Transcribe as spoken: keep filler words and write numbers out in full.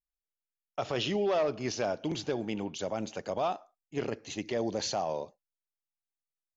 Afegiu-la al guisat uns deu minuts abans d'acabar i rectifiqueu de sal.